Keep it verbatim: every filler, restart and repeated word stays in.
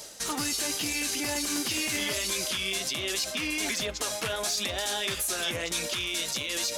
Вы такие пьяненькие, пьяненькие девочки, где попало шляются. Пьяненькие девочки.